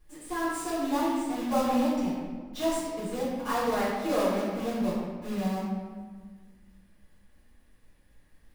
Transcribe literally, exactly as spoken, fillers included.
It sounds so nice and romantic, just as if I were a hero in the handbook, you know.